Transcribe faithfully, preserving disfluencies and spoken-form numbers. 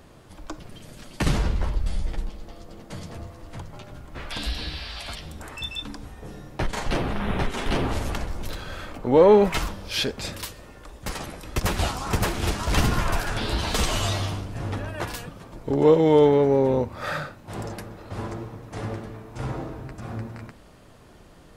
Whoa, shit. Whoa, whoa, whoa, whoa.